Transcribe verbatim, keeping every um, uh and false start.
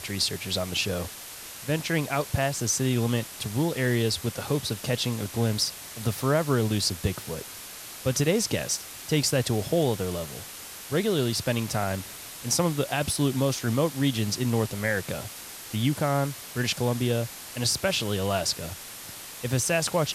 researchers on the show, venturing out past the city limit to rural areas with the hopes of catching a glimpse of the forever elusive Bigfoot. But today's guest takes that to a whole other level, regularly spending time in some of the absolute most remote regions in North America, the Yukon, British Columbia, and especially Alaska. If a Sasquatch